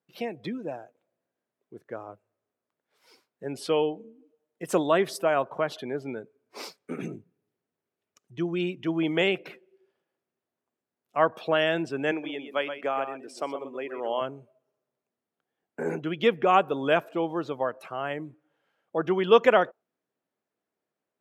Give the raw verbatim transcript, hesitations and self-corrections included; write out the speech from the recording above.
You can't do that with God. And so it's a lifestyle question, isn't it? do we do we make our plans and then we invite God into some of them later on? Do we give God the leftovers of our time? Or do we look at our